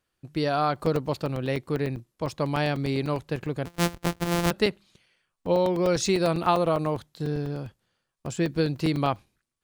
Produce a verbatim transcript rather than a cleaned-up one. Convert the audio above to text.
N B A körfuboltanum. Leikurinn Boston Miami í nótt er klukkan og síðan aðra nótt uh, á svipuðum tíma